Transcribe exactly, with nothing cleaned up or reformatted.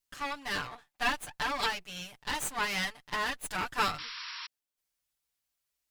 Call them now. That's L I B S Y N ads dot com.